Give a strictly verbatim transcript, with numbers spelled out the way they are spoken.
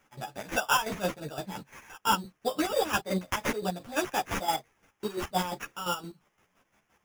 Okay, so I was going to go ahead. Um, what really happened, actually, when the plans got set, is that um,